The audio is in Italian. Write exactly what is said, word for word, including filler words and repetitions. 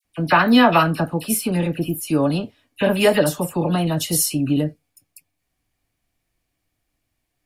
Vanya vanta pochissime ripetizioni per via della sua forma inaccessibile.